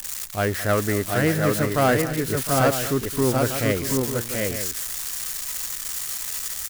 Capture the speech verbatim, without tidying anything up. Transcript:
I shall be greatly surprised if such should prove the case.